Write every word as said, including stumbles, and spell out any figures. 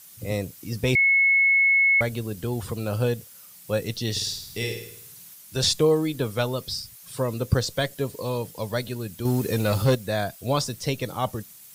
and he's basically a regular dude from the hood, but it just it the story develops from the perspective of a regular dude in the hood that wants to take an opportunity